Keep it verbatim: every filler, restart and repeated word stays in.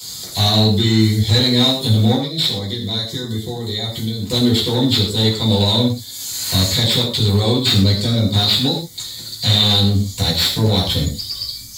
I'll be heading out in the morning, so I get back here before the afternoon thunderstorms, if they come along, uh, catch up to the roads and make them impassable. And thanks for watching.